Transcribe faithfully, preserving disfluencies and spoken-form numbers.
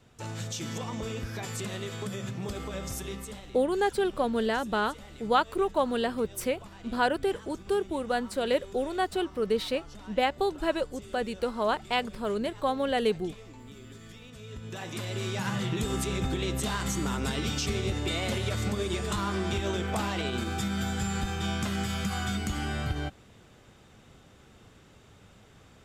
অরুণাচল কমলা বা ওয়াক্র কমলা হচ্ছে ভারতের উত্তর পূর্বাঞ্চলের অরুণাচল প্রদেশে ব্যাপকভাবে উৎপাদিত হওয়া এক ধরনের কমলালেবু।